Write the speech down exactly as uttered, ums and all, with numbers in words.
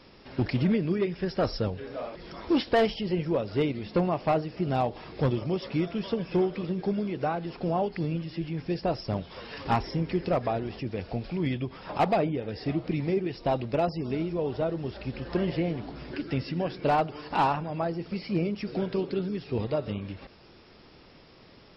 o que diminui a infestação. Os testes em Juazeiro estão na fase final, quando os mosquitos são soltos em comunidades com alto índice de infestação. Assim que o trabalho estiver concluído, a Bahia vai ser o primeiro estado brasileiro a usar o mosquito transgênico, que tem se mostrado a arma mais eficiente contra o transmissor da dengue.